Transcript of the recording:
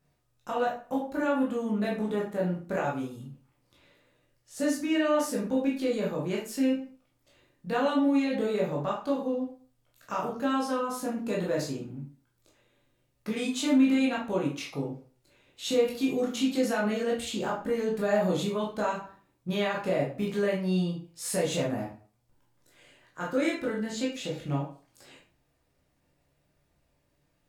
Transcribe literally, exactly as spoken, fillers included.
ale opravdu nebude ten pravý. Sesbírala jsem po bytě jeho věci, dala mu je do jeho batohu a ukázala jsem ke dveřím. Klíče mi dej na poličku. Šéf ti určitě za nejlepší apríl tvého života nějaké bydlení sežene. A to je pro dnešek všechno.